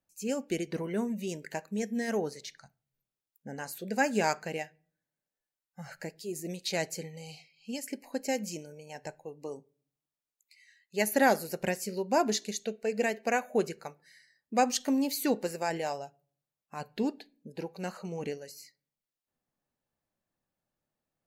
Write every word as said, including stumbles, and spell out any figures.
Сел перед рулем винт, как медная розочка. На носу два якоря. Ах, какие замечательные! Если бы хоть один у меня такой был. Я сразу запросила у бабушки, чтобы поиграть пароходиком. Бабушка мне все позволяла. А тут вдруг нахмурилась.